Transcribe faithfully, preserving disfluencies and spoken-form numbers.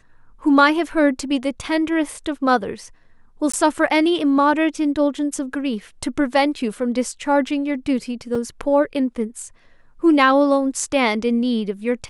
whom I have heard to be the tenderest of mothers, will suffer any immoderate indulgence of grief to prevent you from discharging your duty to those poor infants, who now alone stand in need of your tender